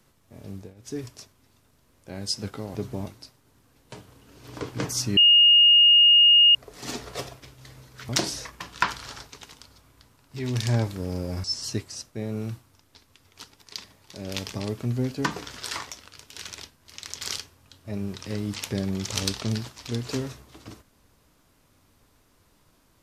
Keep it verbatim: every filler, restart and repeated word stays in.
And that's it. That's the car, the bot. Let's see. Oops. Here we have a six pin uh, power converter, an eight pin power converter,